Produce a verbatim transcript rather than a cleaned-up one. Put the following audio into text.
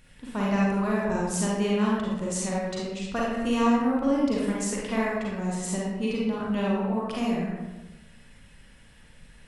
to find out the whereabouts and the amount of this heritage, but with the admirable indifference that characterizes him, he did not know or care.